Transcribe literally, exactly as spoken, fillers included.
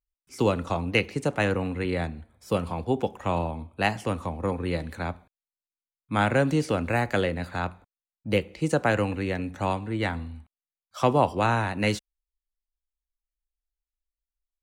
ส่วนของเด็กที่จะไปโรงเรียนส่วนของผู้ปกครองและส่วนของโรงเรียนครับมาเริ่มที่ส่วนแรกกันเลยนะครับเด็กที่จะไปโรงเรียนพร้อมหรือยังเขาบอกว่าใน